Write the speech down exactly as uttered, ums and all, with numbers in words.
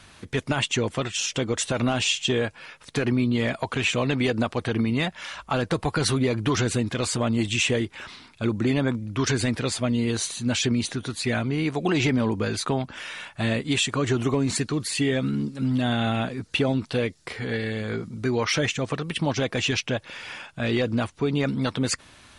piętnaście ofert, z czego czternaście w terminie określonym, jedna po terminie, ale to pokazuje, jak duże zainteresowanie jest dzisiaj Lublinem, jak duże zainteresowanie jest naszymi instytucjami i w ogóle ziemią lubelską. Jeśli chodzi o drugą instytucję, na piątek było sześć ofert, być może jakaś jeszcze jedna wpłynie, natomiast